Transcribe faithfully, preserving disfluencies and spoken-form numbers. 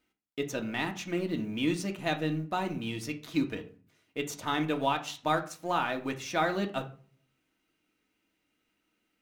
It's a match made in music heaven by Music Cupid. It's time to watch sparks fly with Charlotte. A